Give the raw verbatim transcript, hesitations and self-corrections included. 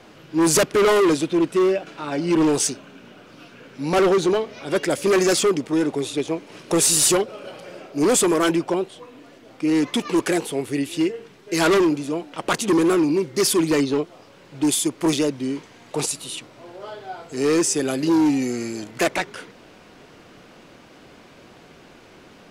Nous appelons les autorités à y renoncer. Malheureusement, avec la finalisation du projet de constitution, constitution, nous nous sommes rendus compte que toutes nos craintes sont vérifiées. Et alors nous disons, à partir de maintenant, nous nous désolidarisons de ce projet de constitution. Et c'est la ligne d'attaque